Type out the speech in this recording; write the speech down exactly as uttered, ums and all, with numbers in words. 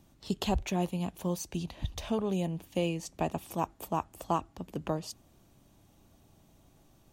He kept driving at full speed, totally unfazed by the flap, flap, flap of the burst.